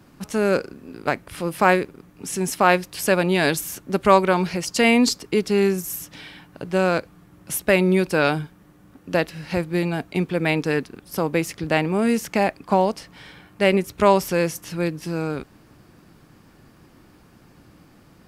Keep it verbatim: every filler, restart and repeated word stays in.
After like for five, since five to seven years, the program has changed. It is the spay neuter that have been implemented. So basically the animal is caught, then it's processed with uh,